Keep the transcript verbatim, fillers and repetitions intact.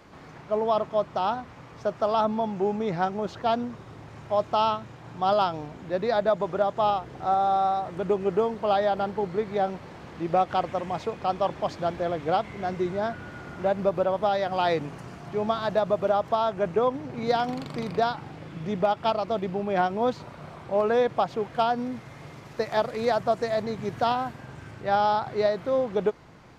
keluar kota setelah membumi hanguskan kota Malang. Jadi ada beberapa gedung-gedung uh, pelayanan publik yang dibakar, termasuk kantor pos dan telegraf nantinya, dan beberapa yang lain. Cuma ada beberapa gedung yang tidak dibakar atau dibumi hangus oleh pasukan T R I atau T N I kita, ya, yaitu gedung